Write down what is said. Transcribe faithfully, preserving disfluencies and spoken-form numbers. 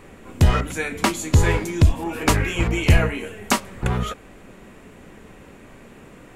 Representing three six eight Music Group in the D M V area.